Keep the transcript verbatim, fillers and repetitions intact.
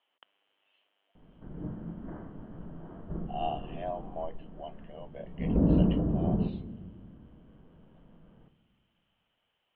Uh, how might one go about getting such a pass?